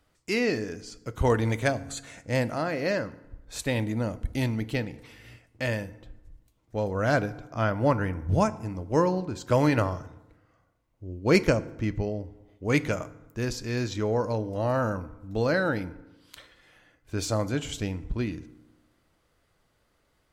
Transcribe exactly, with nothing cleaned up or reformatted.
is according to Kels. And I am standing up in McKinney. And while we're at it, I'm wondering what in the world is going on. Wake up, people. Wake up. This is your alarm blaring. If this sounds interesting, please